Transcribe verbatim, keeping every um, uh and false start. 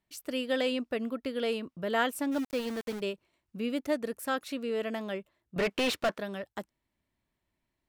സ്ത്രീകളെയും പെൺകുട്ടികളെയും ബലാത്സംഗം ചെയ്യുന്നതിൻറെ വിവിധ ദൃക്സാക്ഷി വിവരണങ്ങൾ ബ്രിട്ടീഷ് പത്രങ്ങൾ അച്ചടിച്ചു.